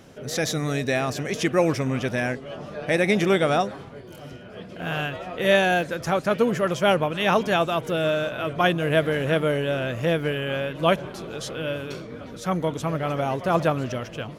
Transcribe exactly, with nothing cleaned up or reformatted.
Sessen i det som inte bror som något där. Hej, det kan inte lukka väl. Eh, ta ta då kör det svär på, men jag har alltid att att att Beiner har har har lagt samgång och samgång väl. Det är alltid annat just, ja.